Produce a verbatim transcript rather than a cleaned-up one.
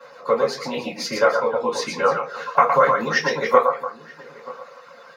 Konec knihy Sirachovo syna, ako aj dnešné evanjelium.